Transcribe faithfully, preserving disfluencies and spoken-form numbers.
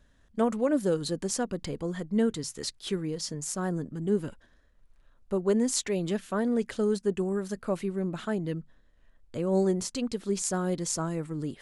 Not one of those at the supper table had noticed this curious and silent maneuver, but when the stranger finally closed the door of the coffee room behind him, they all instinctively sighed a sigh of relief.